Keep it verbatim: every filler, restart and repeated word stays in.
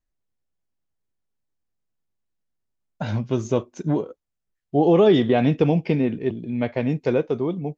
بالظبط. و- وقريب يعني، انت ممكن ال- ال- المكانين ثلاثة دول ممكن